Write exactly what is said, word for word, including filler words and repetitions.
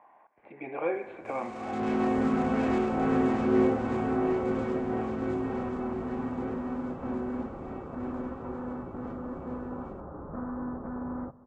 Тебе нравится Трамп?